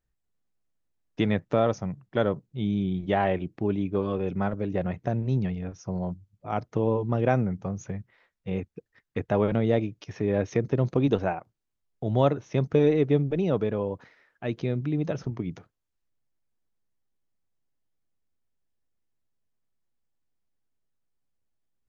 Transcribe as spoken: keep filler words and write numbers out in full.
Tienes toda razón, claro. Y ya el público del Marvel ya no es tan niño, ya somos harto más grandes, entonces eh, está bueno ya que, que se sienten un poquito. O sea, humor siempre es bienvenido, pero hay que limitarse un poquito.